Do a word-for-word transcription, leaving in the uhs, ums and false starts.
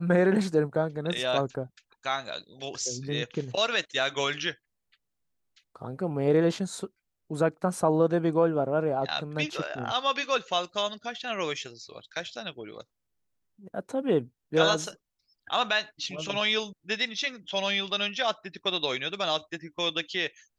Meyreles derim kanka. Nasıl Ya kalka? kanka go- s- e, Benimkini. forvet ya, golcü. Kanka Meyreles'in su- uzaktan salladığı bir gol var var ya Ya aklından bir çıkmıyor. ama bir gol. Falcao'nun kaç tane rövaşatası var? Kaç tane golü var? Ya tabii biraz Galatasaray ama ben şimdi son on yıl dediğin için son on yıldan önce Atletico'da da oynuyordu. Ben Atletico'daki